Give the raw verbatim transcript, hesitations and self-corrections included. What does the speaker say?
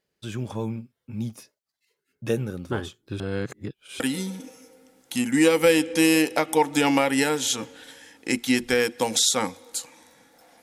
seizoen gewoon niet denderend was. Nee, dus, uh, yes. Qui lui avait été accordé en mariage et qui était enceinte.